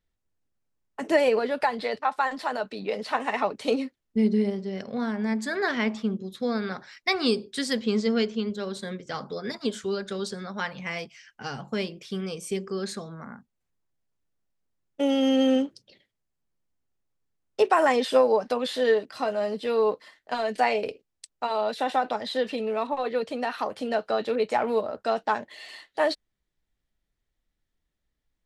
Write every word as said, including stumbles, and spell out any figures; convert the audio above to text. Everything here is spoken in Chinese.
啊，对，我就感觉他翻唱的比原唱还好听。对对对，哇，那真的还挺不错的呢。那你就是平时会听周深比较多，那你除了周深的话，你还呃会听哪些歌手吗？嗯，一般来说我都是可能就，呃，在呃，刷刷短视频，然后就听到好听的歌就会加入我的歌单。